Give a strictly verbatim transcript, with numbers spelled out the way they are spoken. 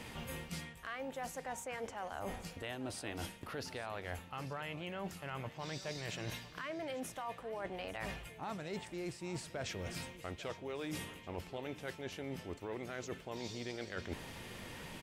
I'm Jessica Santello. Dan Messina. Chris Gallagher. I'm Brian Hino, and I'm a plumbing technician. I'm an install coordinator. I'm an H V A C specialist. I'm Chuck Willey. I'm a plumbing technician with Rodenheiser Plumbing, Heating, and Air Conditioning.